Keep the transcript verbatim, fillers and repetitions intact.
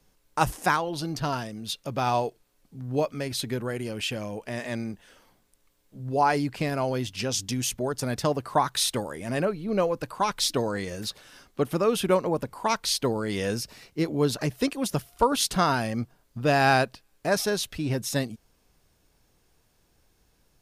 a thousand times about what makes a good radio show and, and why you can't always just do sports. And I tell the Crocs story. And I know you know what the Crocs story is, but for those who don't know what the Crocs story is, it was, I think it was the first time that S S P had sent